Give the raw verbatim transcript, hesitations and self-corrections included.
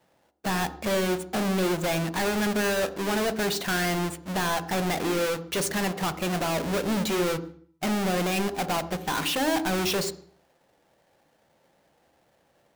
That is amazing. I remember one of the first times that I met you, just kind of talking about what you do and learning about the fascia. I was just